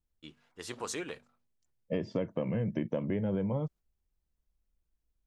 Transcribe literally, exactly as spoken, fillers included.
y es imposible. Exactamente. Y también además